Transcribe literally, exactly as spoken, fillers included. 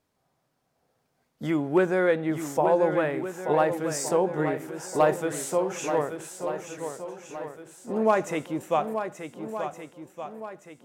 You wither and you, you fall away. Life is so brief. Life is so short. Why take you thought? Why take you thought?